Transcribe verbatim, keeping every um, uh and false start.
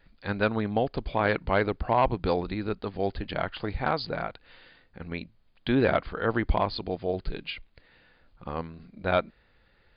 and then we multiply it by the probability that the voltage actually has that. And we do that for every possible voltage. Um, that